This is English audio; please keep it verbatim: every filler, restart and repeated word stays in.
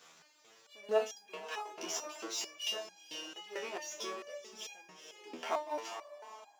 Let's be how this association, the very skill that he can be powerful.